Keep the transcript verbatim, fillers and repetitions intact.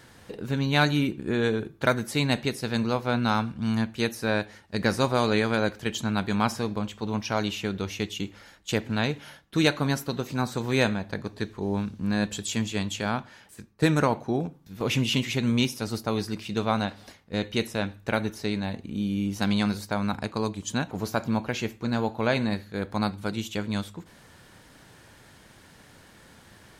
Wymieniali tradycyjne piece węglowe na piece gazowe, olejowe, elektryczne, na biomasę, bądź podłączali się do sieci cieplnej. Tu jako miasto dofinansowujemy tego typu przedsięwzięcia. W tym roku w osiemdziesięciu siedmiu miejscach zostały zlikwidowane piece tradycyjne i zamienione zostały na ekologiczne. W ostatnim okresie wpłynęło kolejnych ponad dwadzieścia wniosków.